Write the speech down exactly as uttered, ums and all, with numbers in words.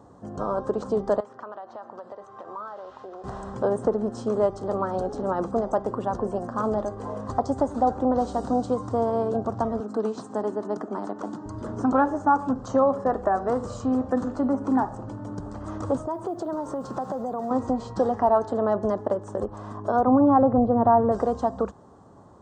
Turiștii își doresc camera aceea cu vedere spre mare, cu serviciile cele mai, cele mai bune, poate cu jacuzzi în cameră. Acestea se dau primele și atunci este important pentru turiști să rezerve cât mai repede. Sunt curioasă să aflu ce oferte aveți și pentru ce destinații. Destinațiile cele mai solicitate de români sunt și cele care au cele mai bune prețuri. Românii aleg în general Grecia, Turcia.